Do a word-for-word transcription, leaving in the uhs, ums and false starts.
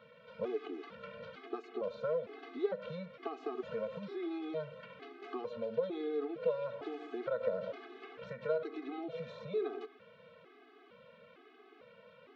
Olha aqui, da situação. E aqui, passando pela cozinha, próximo ao banheiro, um quarto, vem pra cá. Se trata aqui de uma oficina